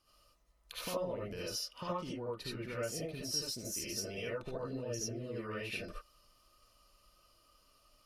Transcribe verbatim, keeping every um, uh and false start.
Following this, Hockey worked to address inconsistencies in the airport noise amelioration